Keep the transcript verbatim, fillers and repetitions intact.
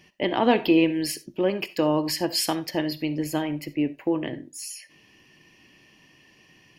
In other games, blink dogs have sometimes been designed to be opponents.